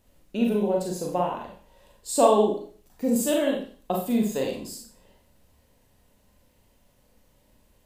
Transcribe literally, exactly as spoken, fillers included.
even going to survive? So consider a few things.